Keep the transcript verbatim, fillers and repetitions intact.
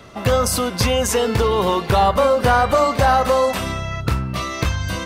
Ganso dizendo gobble, gobble, gobble.